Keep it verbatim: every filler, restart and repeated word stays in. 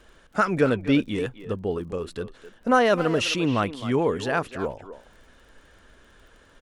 I'm gonna beat you, the bully boasted, and I haven't a machine like yours after all.